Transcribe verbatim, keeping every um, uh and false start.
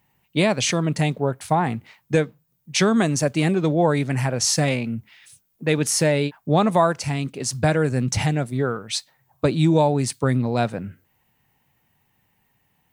Yeah, the Sherman tank worked fine. The Germans at the end of the war even had a saying. They would say, one of our tank is better than ten of yours, but you always bring eleven.